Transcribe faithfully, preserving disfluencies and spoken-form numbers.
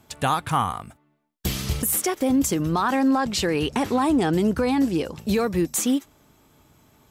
dot com. Step into modern luxury at Langham in Grandview. Your boutique